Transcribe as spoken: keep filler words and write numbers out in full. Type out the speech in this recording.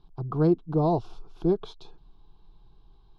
A great gulf fixed.